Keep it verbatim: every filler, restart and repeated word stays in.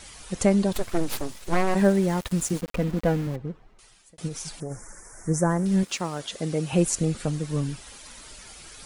Attend Doctor Cranshaw, while I hurry out and see what can be done, Mary, said Missus Ward, resigning her charge and then hastening from the room.